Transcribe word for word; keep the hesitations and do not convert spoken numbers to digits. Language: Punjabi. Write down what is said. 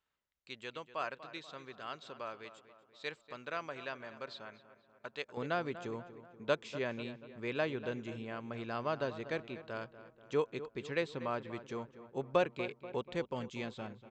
ਕਿ ਜਦੋਂ ਭਾਰਤ ਦੀ ਸੰਵਿਧਾਨ ਸਭਾ ਵਿੱਚ ਸਿਰਫ਼ ਪੰਦਰਾਂ ਮਹਿਲਾ ਮੈਂਬਰ ਸਨ ਅਤੇ ਉਨ੍ਹਾਂ ਵਿੱਚੋਂ ਦਕਸ਼ਯਾਨੀ ਵੇਲਾਯੁਧਨ ਜਿਹੀਆਂ ਮਹਿਲਾਵਾਂ ਦਾ ਜ਼ਿਕਰ ਕੀਤਾ ਜੋ ਇੱਕ ਪਿਛੜੇ ਸਮਾਜ ਵਿੱਚੋਂ ਉੱਭਰ ਕੇ ਉੱਥੇ ਪਹੁੰਚੀਆਂ ਸਨ।